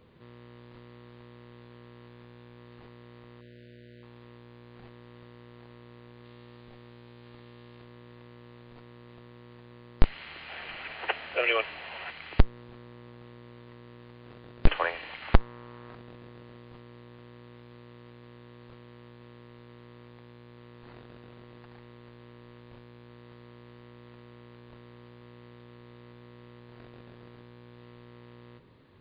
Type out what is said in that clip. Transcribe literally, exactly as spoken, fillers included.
seventy-one. twenty.